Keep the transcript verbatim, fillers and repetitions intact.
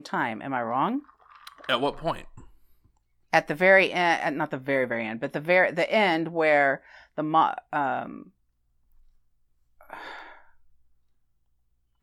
time. Am I wrong? At what point? At the very end, not the very, very end, but the very the end where the mo- um